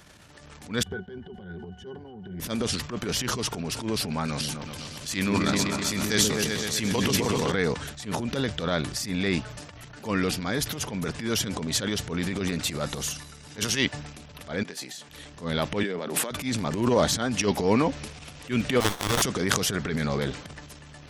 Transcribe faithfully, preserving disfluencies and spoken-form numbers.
Un esperpento para el bochorno utilizando a sus propios hijos como escudos humanos. No, no, no. Sin urnas, sin, sin cesos, sin votos por correo, sin junta electoral, sin ley. Con los maestros convertidos en comisarios políticos y en chivatos. Eso sí, paréntesis, con el apoyo de Varoufakis, Maduro, Assange, Yoko Ono y un tío que dijo ser el premio Nobel.